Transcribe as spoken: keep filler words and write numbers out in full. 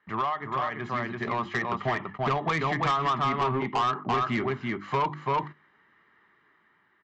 derogatory. Just use it to illustrate the point. Don't waste your time on people who aren't with you. Folk, folk.